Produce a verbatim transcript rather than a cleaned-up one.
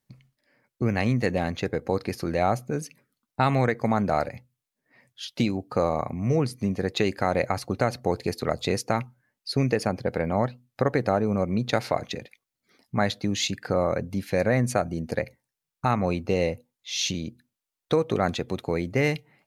Înainte de a începe podcastul de astăzi, am o recomandare. Știu că mulți dintre cei care ascultați podcastul acesta sunteți antreprenori, proprietarii unor mici afaceri. Mai știu și că diferența dintre am o idee și totul a început cu o idee